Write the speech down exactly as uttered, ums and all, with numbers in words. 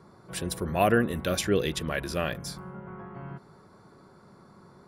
options for modern industrial H M I designs.